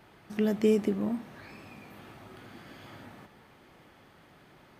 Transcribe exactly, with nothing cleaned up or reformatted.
এগুলো দিয়ে দিব।